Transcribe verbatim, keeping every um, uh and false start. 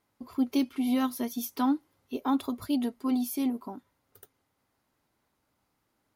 recruté plusieurs assistants et entreprit de policer le camp.